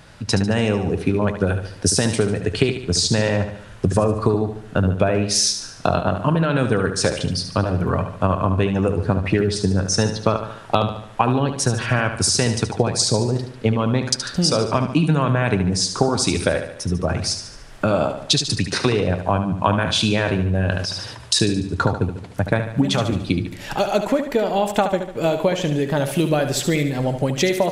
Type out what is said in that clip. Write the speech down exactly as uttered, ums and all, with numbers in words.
to nail, if you like, the, the center of it, the kick, the snare, the vocal, and the bass. Uh, I mean, I know there are exceptions. I know there are. Uh, I'm being a little kind of purist in that sense, but um, I like to have the center quite solid in my mix. Hmm. So I'm, even though I'm adding this chorusy effect to the bass, uh, just to be clear, I'm I'm actually adding that to the copy, okay, which I've E Q'd. A, a quick uh, off-topic uh, question that kind of flew by the screen at one point. J F O